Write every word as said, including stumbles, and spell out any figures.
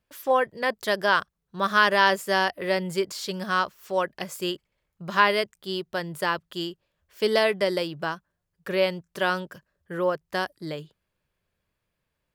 Fort ꯅꯠꯇ꯭ꯔꯒ Maharaja Ranjit Singh fort ꯑꯁꯤ ꯚꯥꯔꯠꯀꯤ ꯄꯟꯖꯥꯕꯀꯤ ꯐꯤꯂꯔꯗ ꯂꯩꯕ ꯒ꯭ꯔꯦꯟ ꯇ꯭ꯔꯪꯛ ꯔꯣꯗꯇ ꯂꯩ꯫